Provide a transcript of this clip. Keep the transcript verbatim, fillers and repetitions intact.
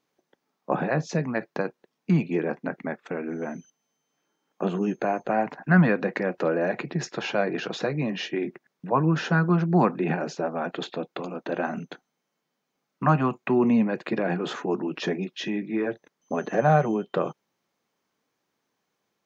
A hercegnek tett ígéretnek megfelelően. Az új pápát nem érdekelte a lelki tisztaság és a szegénység, valóságos bordéházzá változtatta a Lateránt. Nagy Ottó német királyhoz fordult segítségért, majd elárulta,